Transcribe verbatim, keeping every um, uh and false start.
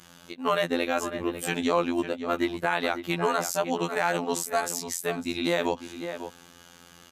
non è delle case di produzione di Hollywood, ma dell'Italia, che non ha saputo creare uno star system di rilievo.